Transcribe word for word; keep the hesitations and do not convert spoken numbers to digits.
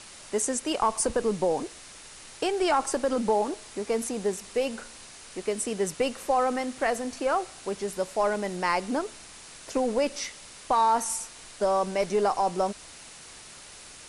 This is the occipital bone. In the occipital bone, you can see this big, you can see this big foramen present here, which is the foramen magnum, through which pass the medulla oblongata.